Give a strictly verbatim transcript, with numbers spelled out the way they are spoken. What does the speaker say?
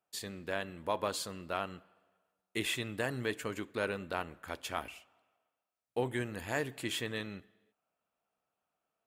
annesinden, babasından, eşinden ve çocuklarından kaçar. O gün her kişinin